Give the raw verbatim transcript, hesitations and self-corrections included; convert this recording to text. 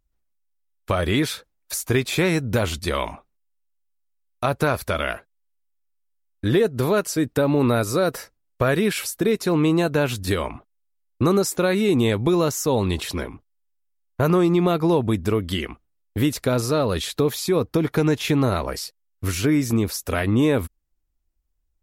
Париж встречает дождем. От автора. Лет двадцать тому назад Париж встретил меня дождем, но настроение было солнечным. Оно и не могло быть другим, ведь казалось, что все только начиналось. В жизни, в стране, в...